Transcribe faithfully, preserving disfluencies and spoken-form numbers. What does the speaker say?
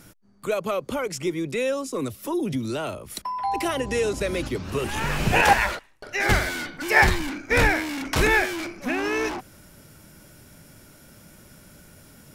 Grubhub Perks give you deals on the food you love. The kind of deals that make your boogie.